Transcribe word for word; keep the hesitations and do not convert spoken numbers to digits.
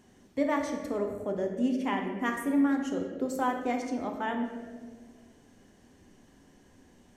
ببخشید تو رو خدا دیر کردیم، تقصیر من شد. دو ساعت گشتیم آخرم